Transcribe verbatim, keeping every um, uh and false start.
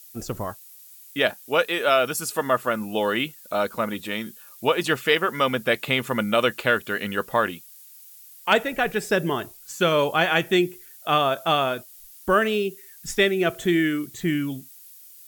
so far. Yeah. What? Uh, this is from our friend Lori, uh, Calamity Jane. What is your favorite moment that came from another character in your party? I think I just said mine. So I, I think uh, uh, Bernie standing up to to